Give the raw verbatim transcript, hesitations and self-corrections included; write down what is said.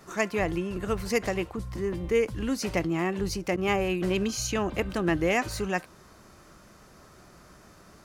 Radio Aligre, vous êtes à l'écoute de Lusitania. Lusitania est une émission hebdomadaire sur la